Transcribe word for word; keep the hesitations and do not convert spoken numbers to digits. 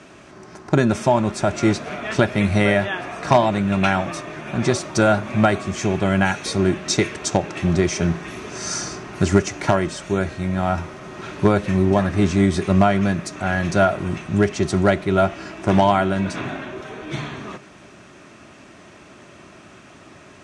Putting the final touches, clipping here, carding them out, and just uh, making sure they're in absolute tip-top condition. There's Richard Curry just working, uh, working with one of his ewes at the moment, and uh, Richard's a regular from Ireland.